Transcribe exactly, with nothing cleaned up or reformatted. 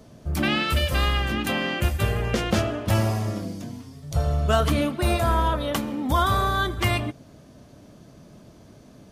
Well, here we are in one